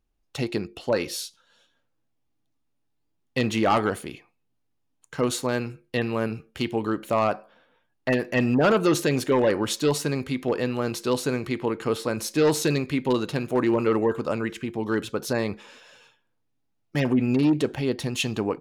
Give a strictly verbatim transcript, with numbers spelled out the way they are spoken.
taken place in geography, coastland, inland, people group thought, and, and none of those things go away. We're still sending people inland, still sending people to coastland, still sending people to the ten forty window to work with unreached people groups, but saying, man, we need to pay attention to what